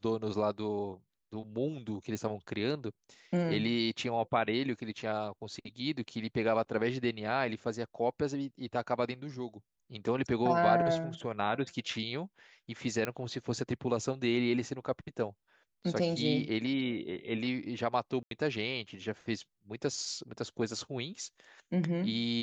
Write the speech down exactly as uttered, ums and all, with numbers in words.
donos lá do, do mundo que eles estavam criando, Hum. ele tinha um aparelho que ele tinha conseguido, que ele pegava através de D N A, ele fazia cópias e, e tacava dentro do jogo. Então ele pegou vários Ah, funcionários que tinham e fizeram como se fosse a tripulação dele, ele sendo o capitão. Só que entendi. ele, ele já matou muita gente, ele já fez muitas, muitas coisas ruins Uhum.